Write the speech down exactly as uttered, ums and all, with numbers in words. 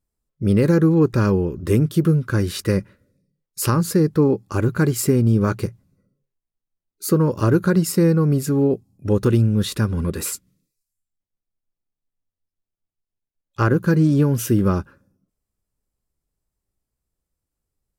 ミネラルウォーターを電気分解して酸性とアルカリ性に分け、そのアルカリ性の水をボトリングしたものです。アルカリイオン水は